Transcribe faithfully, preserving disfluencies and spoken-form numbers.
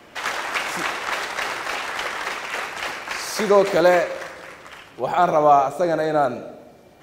sidoo kale waxaan rabaa asagana inaan